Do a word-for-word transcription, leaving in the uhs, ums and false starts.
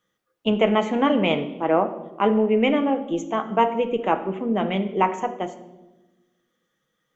Internacionalment, però, el moviment anarquista va criticar profundament l'acceptació de la idea de la llibertat.